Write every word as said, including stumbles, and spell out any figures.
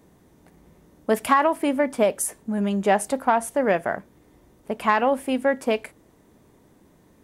With cattle fever ticks looming just across the river, the cattle fever tick